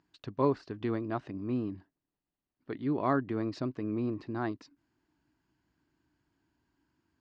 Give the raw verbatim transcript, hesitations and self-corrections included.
to boast of doing nothing mean, but you are doing something mean tonight.